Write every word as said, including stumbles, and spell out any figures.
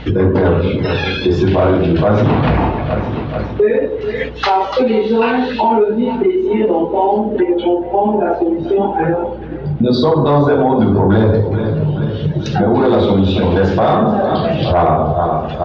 Et c'est pareil, vas-y. Parce que les gens ont le vif désir d'entendre et de comprendre la solution alors. Nous sommes dans un monde de problèmes. Mais où est la solution, n'est-ce pas? Voilà.